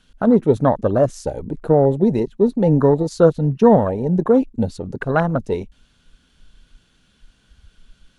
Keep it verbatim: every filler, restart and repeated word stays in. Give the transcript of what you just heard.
and it was not the less so because with it was mingled a certain joy in the greatness of the calamity.